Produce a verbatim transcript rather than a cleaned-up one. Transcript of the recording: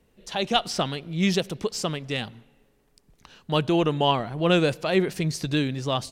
take up something, you usually have to put something down. My daughter Myra, one of her favourite things to do in these last